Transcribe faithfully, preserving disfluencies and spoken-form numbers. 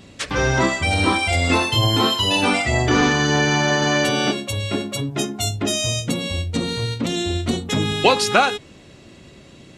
What's that?